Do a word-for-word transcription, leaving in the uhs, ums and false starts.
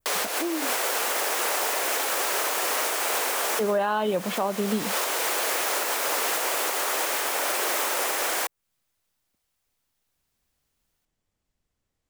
这国家也不是奥地利。